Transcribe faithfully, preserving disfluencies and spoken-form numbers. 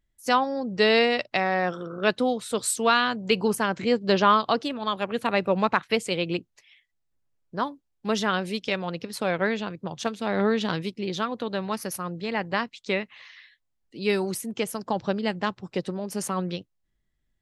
de euh, retour sur soi, d'égocentrisme, de genre, OK, mon entreprise travaille pour moi, parfait, c'est réglé. Non. Moi, j'ai envie que mon équipe soit heureuse, j'ai envie que mon chum soit heureux, j'ai envie que les gens autour de moi se sentent bien là-dedans, puis qu'il y a aussi une question de compromis là-dedans pour que tout le monde se sente bien.